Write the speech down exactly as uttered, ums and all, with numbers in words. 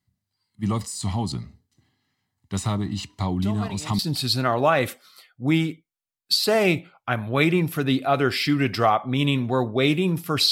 Wie läuft's zu Hause? Das habe ich Paulina aus Hamburg. Instances in our life, we say, I'm waiting for the other shoe to drop, meaning we're waiting for